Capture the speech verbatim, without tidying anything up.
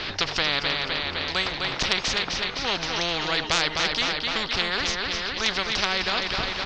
The fan, Lane, Lane takes it. We'll roll right by Mickey. Who cares? Leave him tied up.